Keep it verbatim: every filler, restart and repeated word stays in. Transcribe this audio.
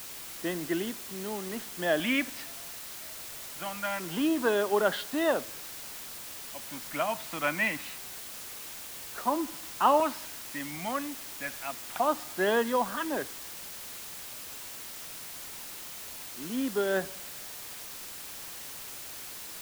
den Geliebten nun nicht mehr liebt, sondern liebe oder stirb, ob du es glaubst oder nicht, kommt aus dem Mund des Apostel Johannes. Liebe